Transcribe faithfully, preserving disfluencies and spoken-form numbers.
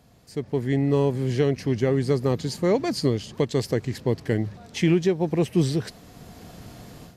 Powinno wziąć udział i zaznaczyć swoją obecność podczas takich spotkań. Ci ludzie po prostu z...